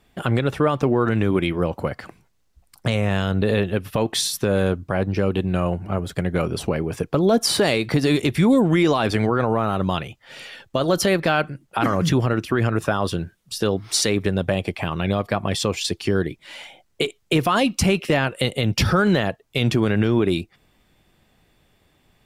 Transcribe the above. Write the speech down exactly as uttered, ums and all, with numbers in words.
I'm going to throw out the word annuity real quick. And uh, folks, the Brad and Joe didn't know I was going to go this way with it. But let's say, because if you were realizing we're going to run out of money, but let's say I've got, I don't know, two hundred, three hundred thousand still saved in the bank account. I know I've got my Social Security. If I take that and, and turn that into an annuity,